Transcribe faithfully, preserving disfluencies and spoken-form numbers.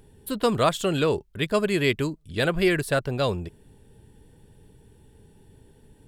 ప్రస్తుతం రాష్ట్రంలో recovery rate ఎనభై ఏడు శాతంగా ఉంది.